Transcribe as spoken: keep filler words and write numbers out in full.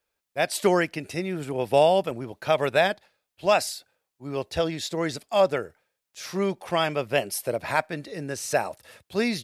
That story continues to evolve, and we will cover that. Plus, we will tell you stories of other true crime events that have happened in the South. Please